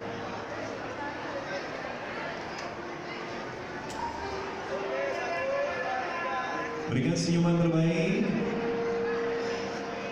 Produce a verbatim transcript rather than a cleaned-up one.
Berikan senyuman terbaik.